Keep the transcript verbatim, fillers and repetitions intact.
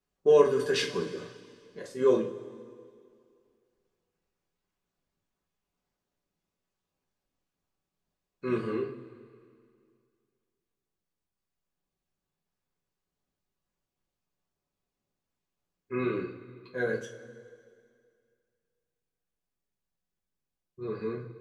bordür taşı koydu. Mesela yol Hı hı. Hımm. Evet. Hı hı.